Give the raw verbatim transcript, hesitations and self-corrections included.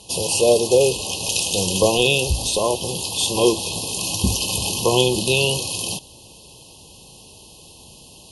So Saturday, then brain, soften, smoke, brain again.